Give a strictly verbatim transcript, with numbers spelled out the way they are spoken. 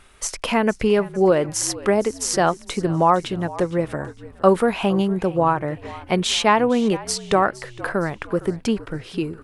A canopy of wood spread itself to the margin of the river, overhanging the water and shadowing its dark current with a deeper hue.